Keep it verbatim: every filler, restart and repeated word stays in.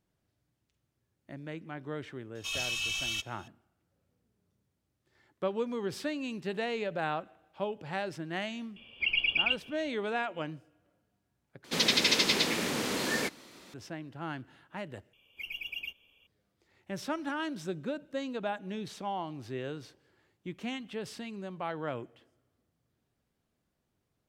and make my grocery list out at the same time. But when we were singing today about hope has a name, not as familiar with that one. At the same time, I had to. And sometimes the good thing about new songs is you can't just sing them by rote.